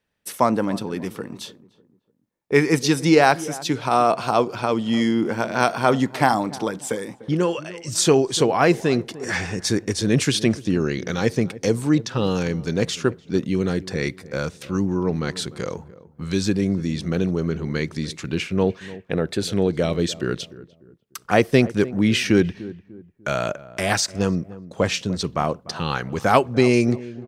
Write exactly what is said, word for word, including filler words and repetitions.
It's fundamentally different. It's just the access to how how how you how, how you count, let's say. You know, so so I think it's a, it's an interesting theory, and I think every time the next trip that you and I take uh, through rural Mexico, visiting these men and women who make these traditional and artisanal agave spirits, I think that we should uh, ask them questions about time without being